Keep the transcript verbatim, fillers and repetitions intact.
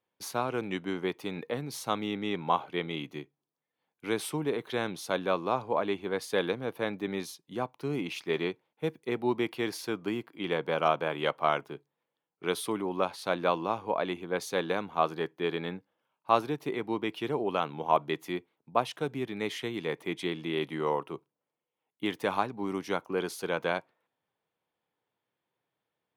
Sâr-ı nübüvvetin en samimi mahremiydi. Resul-i Ekrem sallallahu aleyhi ve sellem Efendimiz yaptığı işleri hep Ebubekir Sıddık ile beraber yapardı. Resulullah sallallahu aleyhi ve sellem Hazretlerinin Hazreti Ebubekir'e olan muhabbeti başka bir neşeyle tecelli ediyordu. İrtihal buyuracakları sırada